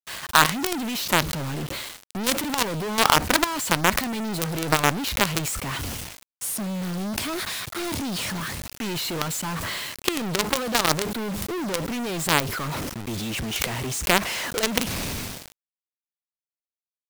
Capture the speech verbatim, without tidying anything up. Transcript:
A hneď vyštartovali. Netrvalo dlho a prvá sa na kameni zohrievala myška Hryska. Som malinká a rýchla, píšila sa. Kým dopovedala vetu, už bol pri nej Zajko. Vidíš, myška Hryska, len pri...